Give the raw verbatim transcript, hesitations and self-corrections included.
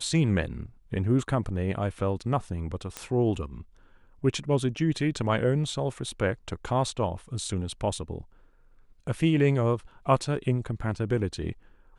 seen men, in whose company I felt nothing but a thraldom, which it was a duty to my own self-respect to cast off as soon as possible. A feeling of utter incompatibility